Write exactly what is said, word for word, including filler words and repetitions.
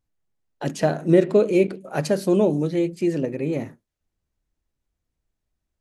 अच्छा मेरे को एक, अच्छा सुनो, मुझे एक चीज लग रही है।